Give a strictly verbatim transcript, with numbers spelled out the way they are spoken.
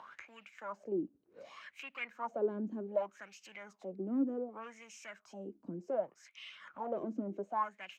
heed sharply. Frequent false alarms have led some students to ignore them, raising safety concerns. I want to also emphasize that